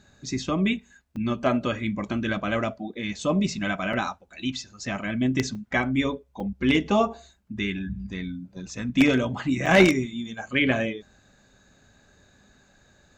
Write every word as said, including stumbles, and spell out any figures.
apocalipsis zombie, no tanto es importante la palabra eh, zombie, sino la palabra apocalipsis. O sea, realmente es un cambio completo del, del, del sentido de la humanidad y de, y de las reglas de...